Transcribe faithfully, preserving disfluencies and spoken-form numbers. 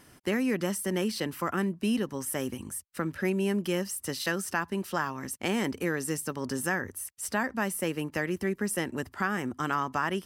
They're your destination for unbeatable savings, from premium gifts to show-stopping flowers and irresistible desserts. Start by saving thirty-three percent with Prime on all body